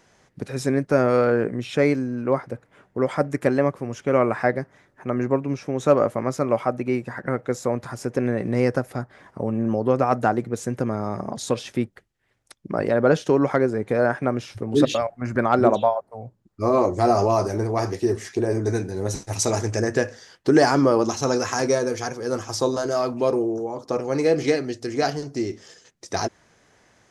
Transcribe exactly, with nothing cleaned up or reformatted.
بتحس ان انت مش شايل لوحدك. ولو حد كلمك في مشكلة ولا حاجة، احنا مش برضو مش في مسابقة، فمثلا لو حد جه يحكي لك قصة وانت حسيت ان ان هي تافهة، او ان الموضوع ده عدى عليك بس انت ما اثرش فيك، ما يعني بلاش تقول له حاجة زي كده. احنا مش في مسابقة مش ومش بنعلي على مش بعض و... اه فعلا على بعض. يعني واحد بيحكي لك مشكله يقول لي ده ده مثلا حصل واحد اتنين ثلاثه، تقول له يا عم والله حصل لك ده حاجه، ده مش عارف ايه، ده انا حصل لي انا اكبر واكتر، وانا جاي مش جاي مش مش جاي عشان انت تتعلم